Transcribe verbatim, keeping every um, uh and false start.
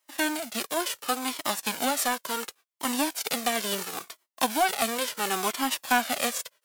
die ursprünglich aus den U S A kommt und jetzt in Berlin wohnt. Obwohl Englisch meine Muttersprache ist,